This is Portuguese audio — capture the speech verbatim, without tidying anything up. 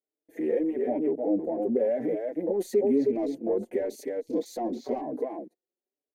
f m ponto com ponto b r ou seguir nosso podcast no SoundCloud.